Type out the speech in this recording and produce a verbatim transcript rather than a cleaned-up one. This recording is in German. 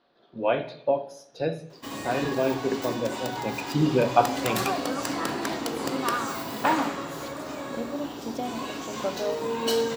White-Box-Test teilweise von der Perspektive abhängt.